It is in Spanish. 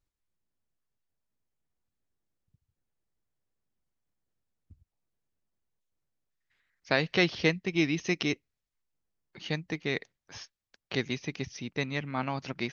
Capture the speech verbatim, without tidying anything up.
¿Sabes que hay gente que dice que, gente que, s- que dice que sí tenía hermanos, otros que